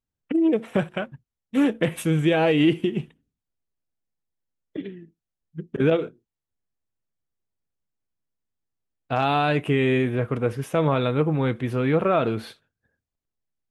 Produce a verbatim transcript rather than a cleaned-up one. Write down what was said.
Eso es de ahí. Esa- Ay, que te acordás que estábamos hablando como de episodios raros.